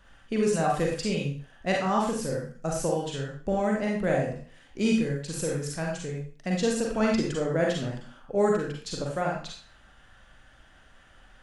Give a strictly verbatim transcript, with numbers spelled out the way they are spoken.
He was now fifteen, an officer, a soldier, born and bred, eager to serve his country, and just appointed to a regiment, ordered to the front.